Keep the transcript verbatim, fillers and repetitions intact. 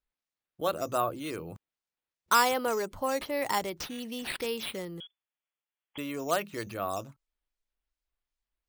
What about you? I am a reporter at a T V station. Do you like your job?